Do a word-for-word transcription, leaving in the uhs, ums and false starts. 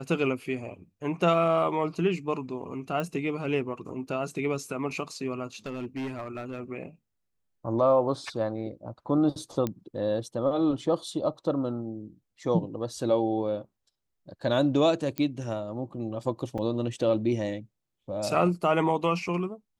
هتغلب فيها يعني. انت ما قلتليش برضو انت عايز تجيبها ليه؟ برضو انت عايز تجيبها استعمال شخصي ولا هتشتغل بيها ولا هتعمل بيها ايه؟ والله بص، يعني هتكون استد... استعمال شخصي اكتر من شغل. بس لو كان عندي وقت اكيد ه... ممكن افكر في موضوع ان انا اشتغل بيها يعني. ف سألت على موضوع الشغل ده؟